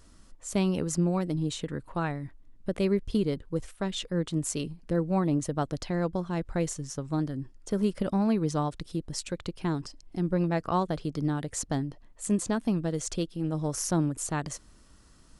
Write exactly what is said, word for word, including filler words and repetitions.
saying it was more than he should require, but they repeated with fresh urgency their warnings about the terrible high prices of London, till he could only resolve to keep a strict account and bring back all that he did not expend, since nothing but his taking the whole sum would satisfy.